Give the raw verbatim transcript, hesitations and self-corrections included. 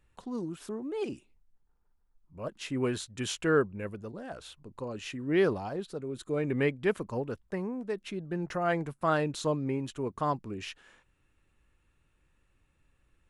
clues through me. But she was disturbed nevertheless, because she realized that it was going to make difficult a thing that she had been trying to find some means to accomplish